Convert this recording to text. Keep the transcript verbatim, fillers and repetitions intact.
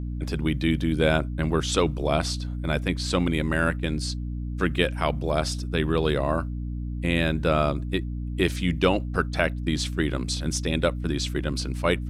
Granted, we do do that, and we're so blessed. And I think so many Americans forget how blessed they really are. And uh, it, if you don't protect these freedoms and stand up for these freedoms and fight